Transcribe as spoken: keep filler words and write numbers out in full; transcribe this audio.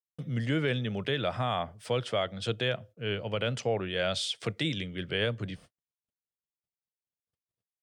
miljøvenlige modeller har Volkswagen så der, og hvordan tror du, jeres fordeling vil være på de